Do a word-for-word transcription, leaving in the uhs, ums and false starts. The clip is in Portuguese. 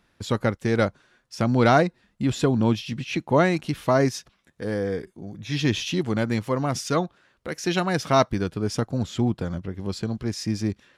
sua carteira Samurai e o seu node de Bitcoin, que faz é, o digestivo, né, da informação para que seja mais rápida toda essa consulta, né, para que você não precise